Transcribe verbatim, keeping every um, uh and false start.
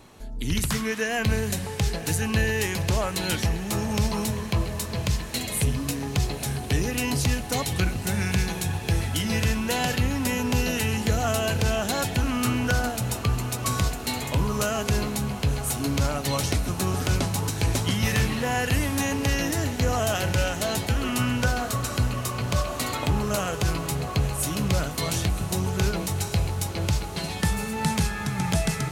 Esingdemi bizning tanishuv seni birinchi topqir erinlarini yaratimda angladim seni g'oshib bo'ldim erinlarini yaratimda angladim seni g'oshib bo'ldim